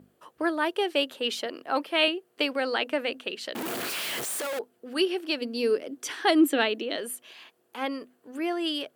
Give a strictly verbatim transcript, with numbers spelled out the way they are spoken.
were like a vacation, okay? They were like a vacation. So we have given you tons of ideas. And really,